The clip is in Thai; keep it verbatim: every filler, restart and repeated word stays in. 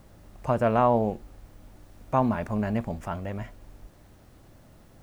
พอจะเล่าเป้าหมายพวกนั้นให้ผมฟังได้ไหม